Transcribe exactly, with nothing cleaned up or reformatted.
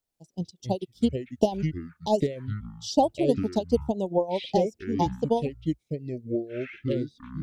and to try to keep them as sheltered and protected from the world as possible.